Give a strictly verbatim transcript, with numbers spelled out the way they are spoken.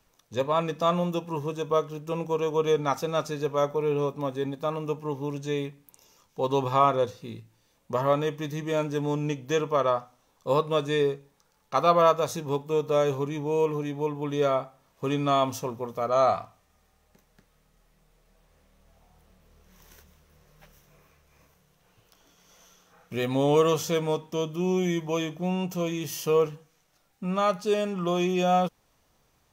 যেপা নিত্যানন্দ প্রভু যেপা কীর্তন করে করে নাচে নাচে যেপা করে রহত মাঝে নিত্যানন্দ প্রভুর যে পদভার আর কি বাহানে পৃথিবী আন যেমন নিগদের পাড়া অহত মাঝে কাদা বাড়াত আসি ভক্ত তাই হরি বল হরি বল বলিয়া হরিনাম সলকর তারা প্রেমর সে মত দুই বৈকুণ্ঠ ঈশ্বর নাচেন লইয়া